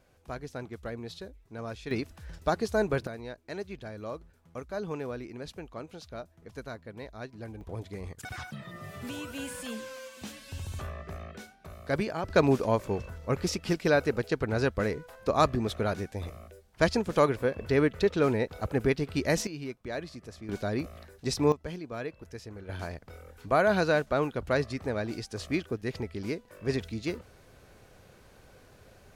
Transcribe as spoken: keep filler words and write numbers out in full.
पाकिस्तान के prime minister Nawaz Sharif Pakistan बरतानिया energy dialogue और कल होने वाली इन्वेस्टमेंट कॉन्फ्रेंस का इफ्तिताह करने आज लंदन पहुंच गए हैं। बीबीसी। कभी आपका मूड ऑफ हो और किसी खिलखिलाते बच्चे पर नजर पड़े तो आप भी मुस्कुरा देते हैं। फैशन फोटोग्राफर डेविड टिटलो ने अपने बेटे की ऐसी ही एक प्यारी सी तस्वीर उतारी जिसमें वो पहली बार एक कुत्ते से मिल रहा है। बारह हजार पाउंड का प्राइज जीतने वाली इस तस्वीर को देखने के लिए विजिट कीजिए